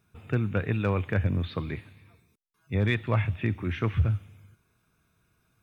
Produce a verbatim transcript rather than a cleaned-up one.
طلبة إلا والكاهن يصليها. يا ريت واحد فيكم يشوفها